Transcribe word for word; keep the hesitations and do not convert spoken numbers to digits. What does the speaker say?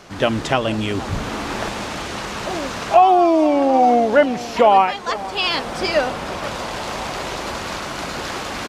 I'm telling you. Oh, rim shot. My left hand too.